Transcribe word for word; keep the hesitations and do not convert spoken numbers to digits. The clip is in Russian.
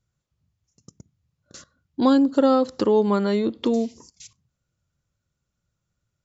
майнкрафт рома на ютуб